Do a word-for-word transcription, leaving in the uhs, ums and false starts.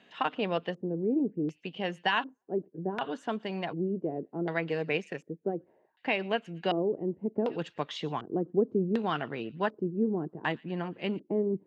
talking about this in the reading piece, because that's like, that was something that we did on a regular basis. It's like, okay, let's go and pick out which books you want. Like, what do you want to read? What do you want to, I, you know, and, and